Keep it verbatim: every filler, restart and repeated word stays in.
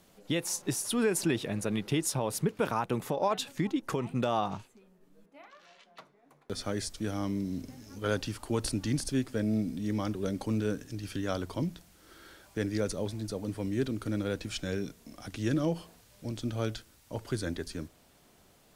Jetzt ist zusätzlich ein Sanitätshaus mit Beratung vor Ort für die Kunden da. Das heißt, wir haben einen relativ kurzen Dienstweg, wenn jemand oder ein Kunde in die Filiale kommt. Werden wir als Außendienst auch informiert und können dann relativ schnell agieren auch und sind halt auch präsent jetzt hier.